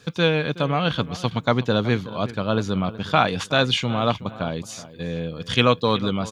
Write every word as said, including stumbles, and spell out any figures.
את, את המערכת, בסוף מכבי תל אביב, אוהד קרא לזה מהפכה, היא עשתה איזשהו מהלך בקיץ, התחילה אותו עוד למעשה